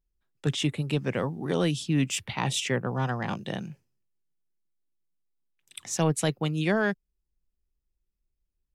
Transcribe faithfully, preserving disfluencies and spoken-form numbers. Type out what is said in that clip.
but you can give it a really huge pasture to run around in. So it's like when you're